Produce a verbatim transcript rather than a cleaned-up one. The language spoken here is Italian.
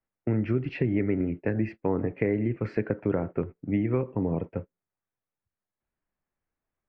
Un giudice yemenita dispone che egli fosse catturato, vivo o morto.